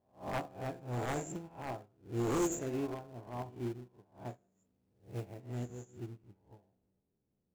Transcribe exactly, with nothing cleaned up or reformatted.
uh, at a rising hour, he heard everyone around him to act they had never seen before.